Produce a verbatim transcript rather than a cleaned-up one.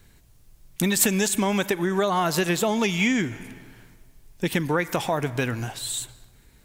And it's in this moment that we realize it is only you that can break the heart of bitterness.